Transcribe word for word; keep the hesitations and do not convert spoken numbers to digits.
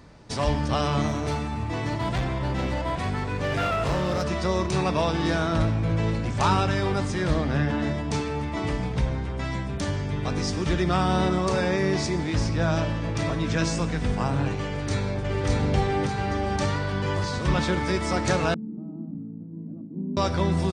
Solta. E ora ti torna la voglia di fare un'azione, ma ti sfugge di mano e si invischia ogni gesto che fai. Ma sulla certezza che resta la confusione